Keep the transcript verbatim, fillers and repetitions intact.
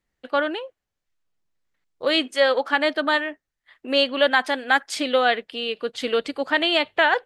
করনি? ওই যে ওখানে তোমার মেয়েগুলো নাচা নাচছিল আর কি, এ করছিল, ঠিক ওখানেই একটা